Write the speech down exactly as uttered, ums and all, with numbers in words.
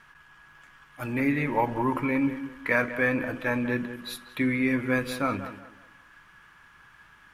A native of Brooklyn, Carpen attended Stuyvesant.